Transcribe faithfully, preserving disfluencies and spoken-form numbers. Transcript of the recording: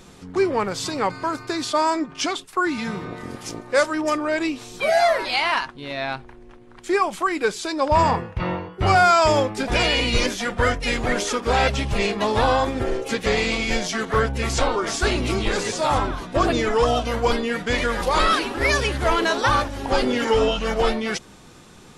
We want to sing a birthday song just for you. Everyone ready? Yeah! Yeah! Yeah. Feel free to sing along. Well, today is your birthday, we're so glad you came along. Today is your birthday, so we're singing you this song. One year older, one year bigger, why? You've really grown a lot. One year older, one year...